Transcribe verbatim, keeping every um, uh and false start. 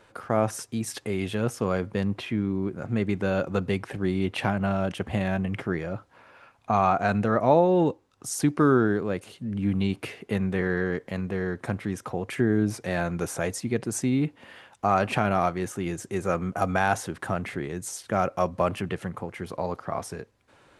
across East Asia. So I've been to maybe the the big three, China, Japan, and Korea. Uh, and they're all super like unique in their in their country's cultures and the sites you get to see. Uh, China obviously is is a, a massive country. It's got a bunch of different cultures all across it.